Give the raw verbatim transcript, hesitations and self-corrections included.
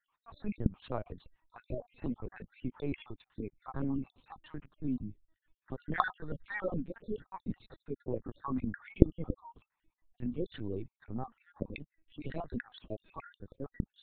Second seconds, I thought people could see basically I only started clean. But now for the time getting it's quickly becoming difficult. Initially, not fully, she hasn't so far the difference.